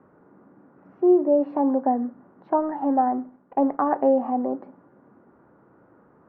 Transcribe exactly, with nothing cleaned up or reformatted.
C. V. Shanmugam, Chong Heman, and R. A. Hamid.